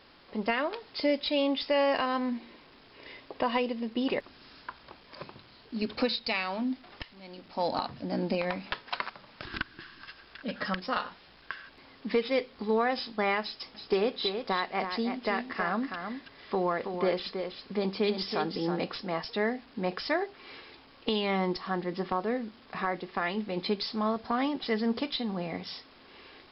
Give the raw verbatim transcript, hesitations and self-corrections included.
Up and down to change the um, the height of the beater. You push down and then you pull up, and then there it comes off. Visit Laura's Last Stitch dot etsy dot com for, for this, this vintage, vintage Sunbeam Mixmaster mixer and hundreds of other hard to find vintage small appliances and kitchenwares.